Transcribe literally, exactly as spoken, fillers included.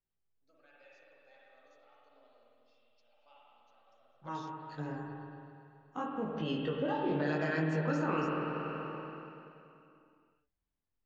dovrebbe essere coperto dallo Stato, ma non, non ci- non ce la fa, non ce l'ha abbastanza Ok, vicina. ho capito, però è una bella garanzia, questa non lo